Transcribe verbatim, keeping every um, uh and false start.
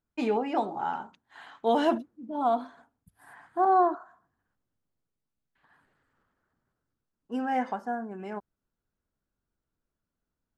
游泳啊？我还不知道啊，因为好像也没有